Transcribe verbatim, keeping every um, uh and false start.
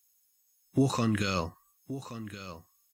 Walk on girl, walk on girl.